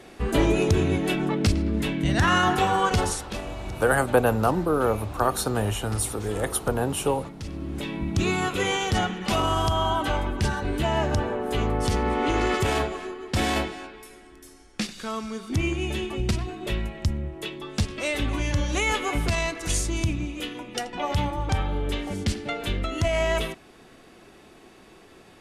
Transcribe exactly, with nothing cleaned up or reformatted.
There have been a number of approximations for the exponential Come with me, and we'll live a fantasy that was left.